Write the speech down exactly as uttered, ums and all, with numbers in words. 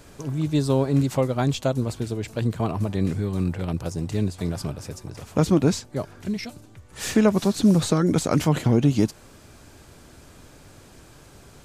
Wie wir so in die Folge reinstarten, was wir so besprechen, kann man auch mal den Hörerinnen und Hörern präsentieren. Deswegen lassen wir das jetzt in dieser Folge. Lassen wir das? Ja, finde ich schon. Ich will aber trotzdem noch sagen, dass einfach heute jetzt